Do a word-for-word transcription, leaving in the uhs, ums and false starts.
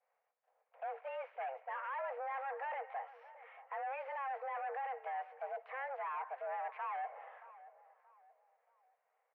It's these things. Now, I was never good at this. And the reason I was never good at this is it turns out, if you ever try it,